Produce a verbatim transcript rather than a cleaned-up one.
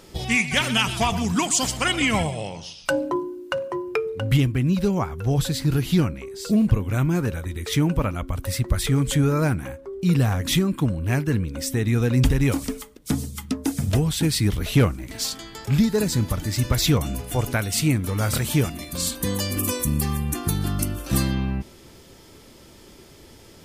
y gana fabulosos premios. Bienvenido a Voces y Regiones, un programa de la Dirección para la Participación Ciudadana y la Acción Comunal del Ministerio del Interior. Voces y Regiones, líderes en participación, fortaleciendo las regiones.